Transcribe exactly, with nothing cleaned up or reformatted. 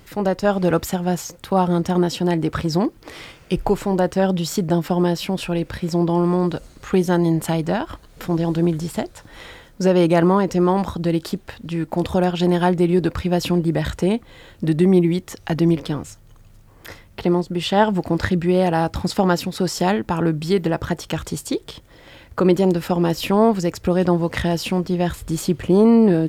fondateur de l'Observatoire international des prisons et cofondateur du site d'information sur les prisons dans le monde Prison Insider, fondé en deux mille dix-sept. Vous avez également été membre de l'équipe du contrôleur général des lieux de privation de liberté de deux mille huit à deux mille quinze. Clémence Bucher, vous contribuez à la transformation sociale par le biais de la pratique artistique. Comédienne de formation, vous explorez dans vos créations diverses disciplines, euh,